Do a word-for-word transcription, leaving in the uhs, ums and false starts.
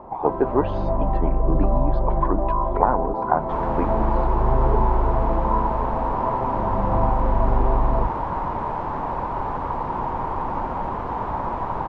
herbivorous, eating leaves, fruit, flowers, and trees.